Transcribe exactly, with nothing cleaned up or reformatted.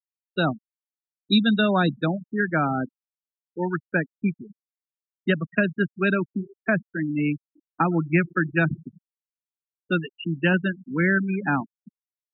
self, even though I don't fear God or respect people. Yet because this widow keeps pestering me, I will give her justice, so that she doesn't wear me out.